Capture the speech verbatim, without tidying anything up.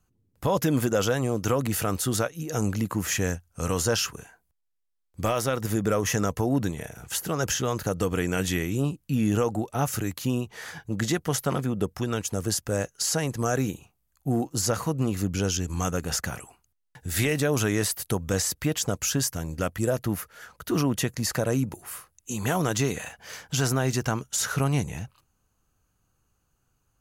Po tym wydarzeniu drogi Francuza i Anglików się rozeszły. Bazard wybrał się na południe, w stronę przylądka Dobrej Nadziei i rogu Afryki, gdzie postanowił dopłynąć na wyspę Sainte-Marie u zachodnich wybrzeży Madagaskaru. Wiedział, że jest to bezpieczna przystań dla piratów, którzy uciekli z Karaibów i miał nadzieję, że znajdzie tam schronienie.